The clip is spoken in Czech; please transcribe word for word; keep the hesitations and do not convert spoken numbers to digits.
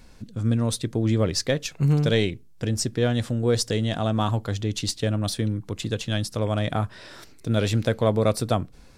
v minulosti používali Sketch, mm-hmm. který principiálně funguje stejně, ale má ho každý čistě jenom na svém počítači nainstalovaný a ten režim té kolaborace tam